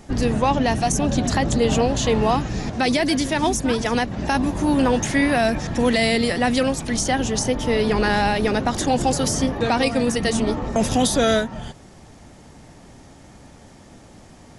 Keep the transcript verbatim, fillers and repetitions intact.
De voir la façon qu'ils traitent les gens chez moi, bah, y a des différences, mais il n'y en a pas beaucoup non plus. Euh, pour les, les, la violence policière, je sais qu'il y en a, il y en a partout en France aussi, pareil comme aux États-Unis. En France, euh,